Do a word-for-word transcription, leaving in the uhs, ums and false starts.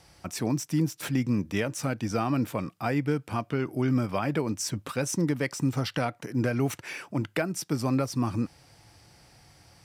Nationsdienst fliegen derzeit die Samen von Eibe, Pappel, Ulme, Weide und Zypressengewächsen verstärkt in der Luft und ganz besonders machen